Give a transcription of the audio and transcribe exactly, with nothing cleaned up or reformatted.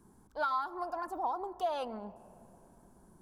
หรอมึงกำลังจะบอกว่ามึงเก่ง